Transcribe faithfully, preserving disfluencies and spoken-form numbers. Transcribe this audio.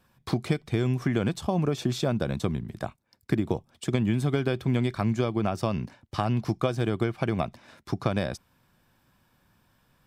북핵 대응 훈련을 처음으로 실시한다는 점입니다. 그리고 최근 윤석열 대통령이 강조하고 나선 반국가 세력을 활용한 북한의